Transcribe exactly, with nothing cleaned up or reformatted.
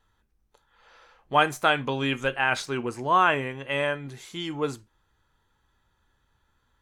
Weinstein believed that Ashley was lying, and he was